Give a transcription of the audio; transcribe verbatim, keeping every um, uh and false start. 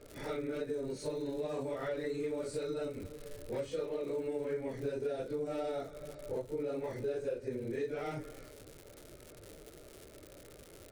محمد صلى الله عليه وسلم، وشر الأمور محدثاتها، وكل محدثة بدعة،